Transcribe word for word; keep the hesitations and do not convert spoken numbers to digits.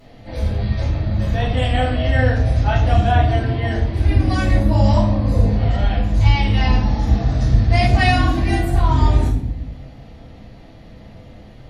They came every year. I come back every year. It's been wonderful. All right. And uh, they play all the good songs.